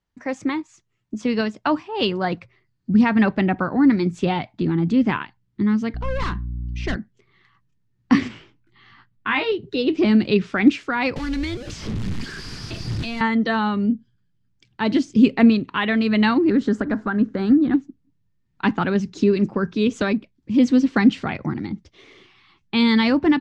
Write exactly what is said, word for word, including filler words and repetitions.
Christmas. And so he goes, oh, hey, like, we haven't opened up our ornaments yet. Do you want to do that? And I was like, oh, yeah, sure. I gave him a French fry ornament. And um, I just, he, I mean, I don't even know. It was just like a funny thing, you know. I thought it was cute and quirky. So I, his was a French fry ornament. And I open up